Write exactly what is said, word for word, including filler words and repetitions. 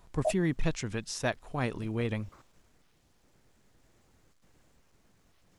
Porfiri Petrovich sat quietly waiting.